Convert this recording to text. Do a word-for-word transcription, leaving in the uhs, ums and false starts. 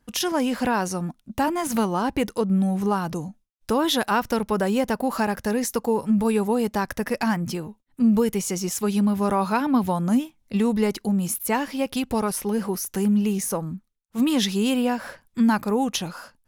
вчила їх разом та не звела під одну владу. Той же автор подає таку характеристику бойової тактики антів. Битися зі своїми ворогами вони люблять у місцях, які поросли густим лісом. В міжгір'ях, на кручах,